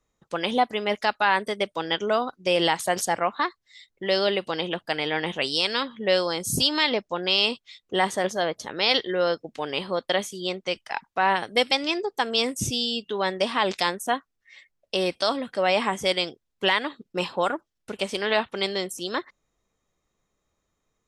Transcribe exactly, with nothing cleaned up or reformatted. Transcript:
Pones la primera capa antes de ponerlo de la salsa roja, luego le pones los canelones rellenos, luego encima le pones la salsa bechamel, luego pones otra siguiente capa, dependiendo también si tu bandeja alcanza eh, todos los que vayas a hacer en planos, mejor, porque así no le vas poniendo encima.